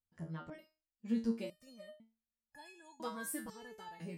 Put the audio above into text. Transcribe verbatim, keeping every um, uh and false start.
करना पड़े। ऋतु कहती है कई लोग वहां से भारत आ रहे